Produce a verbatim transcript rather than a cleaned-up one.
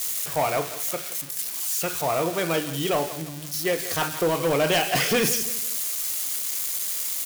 ขอแล้วก็ถ้าขอแล้วก็ไม่มาอย่างนี้หรอกเยี่ยคันตัวไปหมดแล้วเนี่ย